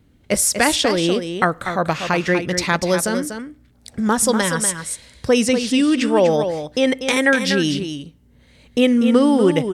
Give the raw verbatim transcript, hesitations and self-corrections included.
especially, especially our carbohydrate, carbohydrate metabolism, metabolism muscle, muscle mass, mass plays, plays a huge, huge role in, in energy, energy in, in mood, mood